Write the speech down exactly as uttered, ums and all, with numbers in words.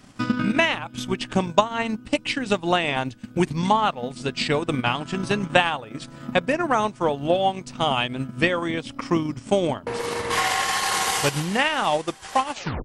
Maps which combine pictures of land with models that show the mountains and valleys have been around for a long time in various crude forms. But now the process